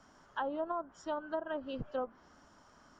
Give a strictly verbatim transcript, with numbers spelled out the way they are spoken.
Hay una opción de registro.